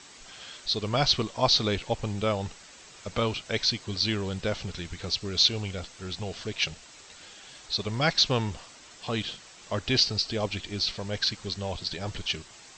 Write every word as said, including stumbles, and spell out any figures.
So the mass will oscillate up and down about x equals zero indefinitely, because we're assuming that there is no friction. So the maximum height or distance the object is from x equals naught is the amplitude.